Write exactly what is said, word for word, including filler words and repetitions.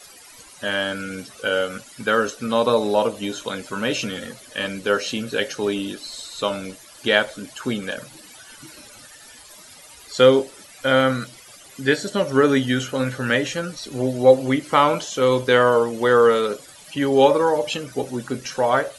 and um, there's not a lot of useful information in it, and there seems actually some gaps between them. So um, this is not really useful information, what we found. So there were a few other options what we could try.